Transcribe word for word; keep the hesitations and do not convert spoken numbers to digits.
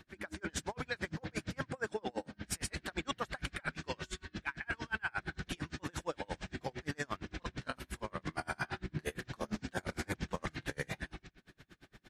notificaciones móviles de cómic Tiempo de Juego. sesenta minutos taquicárdicos. Ganar o ganar. Tiempo de Juego. Con Gideon. Otra forma de contrarreporte.